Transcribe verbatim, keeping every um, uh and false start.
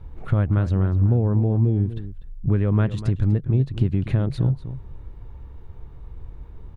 cried Mazarin, more and more moved. "Will your Majesty permit me to give you counsel?"